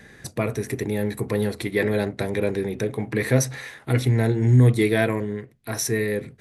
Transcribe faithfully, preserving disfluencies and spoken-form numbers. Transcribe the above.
partes que tenían mis compañeros que ya no eran tan grandes ni tan complejas, al final no llegaron a ser